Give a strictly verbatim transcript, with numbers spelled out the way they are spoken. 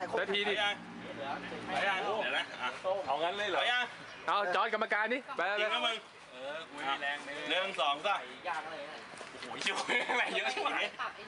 นาทีดิไปยังเดี๋ยวนะเอางั้นเลยเหรอเอาจอดกรรมการนี่ไปเลยนะมึงเออกูมีแรงหนึ่งสองซะโอ้โหชิวอะไรเยอะชิว